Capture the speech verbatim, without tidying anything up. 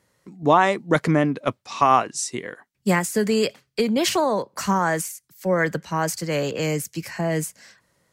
Why recommend a pause here? Yeah, so the initial cause for the pause today is because